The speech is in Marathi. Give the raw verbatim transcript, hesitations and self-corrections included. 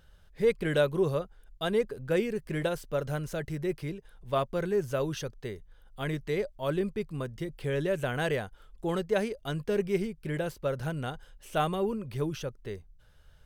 हे क्रीडागृह अनेक गैर क्रीडा स्पर्धांसाठी देखील वापरले जाऊ शकते आणि ते ऑलिम्पिकमध्ये खेळल्या जाणाऱ्या कोणत्याही अंतर्गेही क्रीडा स्पर्धांना सामावून घेऊ शकते.